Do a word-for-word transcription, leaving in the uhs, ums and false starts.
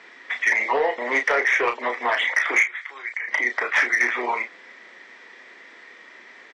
Но не так все однозначно. Существуют какие-то цивилизованные